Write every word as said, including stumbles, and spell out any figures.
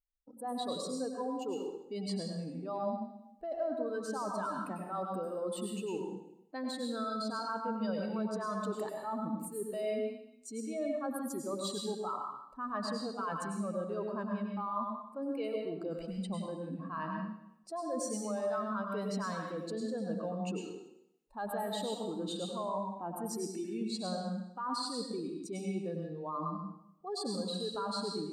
在手心的公主变成女佣，被恶毒的校长赶到阁楼去住。但是呢，莎拉并没有因为这样就感到很自卑，即便她自己都吃不饱，她还是会把仅有的六块面包分给五个贫穷的女孩。这样的行为让她更像一个真正的公主。她在受苦的时候，把自己比喻成巴士比监狱的女王。为什么是巴士比